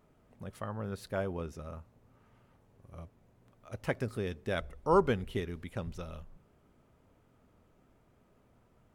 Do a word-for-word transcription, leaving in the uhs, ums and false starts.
Like Farmer, this guy was a, a, a technically adept urban kid who becomes a